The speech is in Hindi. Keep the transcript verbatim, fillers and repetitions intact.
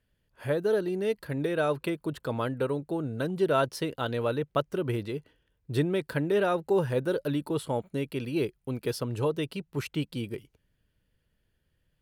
हैदर अली ने खँडेराव के कुछ कमांडरों को नंजराज से आने वाले पत्र भेजे, जिनमें खँडेराव को हैदर अली को सौंपने के लिए उनके समझौते की पुष्टि की गई।